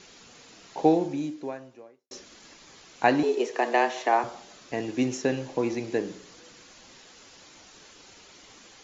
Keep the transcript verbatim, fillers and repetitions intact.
Koh Bee Tuan Joyce, Ali Iskandar Shah, and Vincent Hoisington.